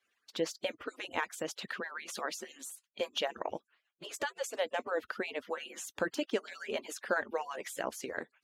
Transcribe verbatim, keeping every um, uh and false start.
just improving access to career resources in general. He's done this in a number of creative ways, particularly in his current role at Excelsior.